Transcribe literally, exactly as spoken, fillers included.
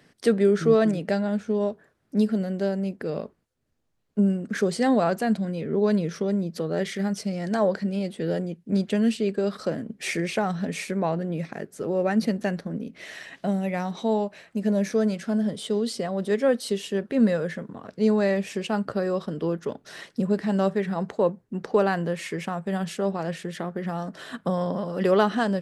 就比如说你嗯刚刚说你可能的那个，嗯，首先我要赞同你，如果你说你走在时尚前沿，那我肯定也觉得你你真的是一个很时尚、很时髦的女孩子，我完全赞同你。嗯，然后你可能说你穿的很休闲，我觉得这其实并没有什么，因为时尚可有很多种，你会看到非常破破烂的时尚，非常奢华的时尚，非常呃流浪汉的